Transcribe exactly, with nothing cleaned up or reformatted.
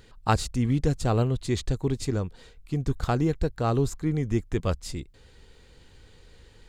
আজ টিভিটা চালানোর চেষ্টা করেছিলাম কিন্তু খালি একটা কালো স্ক্রিনই দেখতে পাচ্ছি।